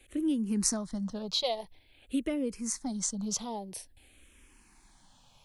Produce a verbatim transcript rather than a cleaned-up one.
Flinging himself into a chair, he buried his face in his hands.